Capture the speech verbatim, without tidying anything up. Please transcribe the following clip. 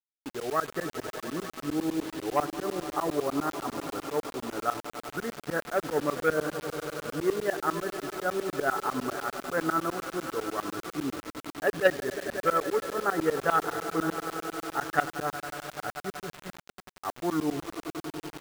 yewoade dzesi nu siwo yewoate ŋu awɔ na amegbetɔ ƒome la. Bli dze egɔme be míenye ame si sia ŋu ɖe ame akpe nanewo tso dɔwuame si me. Ede dzesi be wotsɔna ye ɖa akple, akata, atikusi, abolo,